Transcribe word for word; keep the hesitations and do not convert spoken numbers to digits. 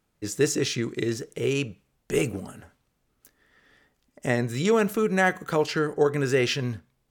is this issue is a big one. And the U N Food and Agriculture Organization